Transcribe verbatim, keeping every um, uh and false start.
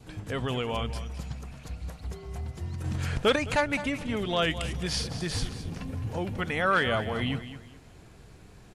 It really won't. Though they kind of give you like this this open area where you